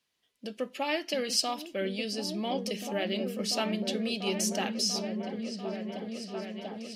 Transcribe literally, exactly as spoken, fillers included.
The proprietary software uses multithreading for some intermediate steps.